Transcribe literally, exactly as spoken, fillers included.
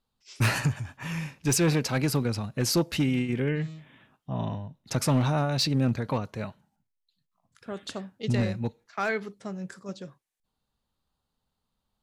이제 슬슬 자기소개서 에스오피를 어, 작성을 하시면 될 것 같아요. 그렇죠. 이제 네, 뭐, 가을부터는 그거죠.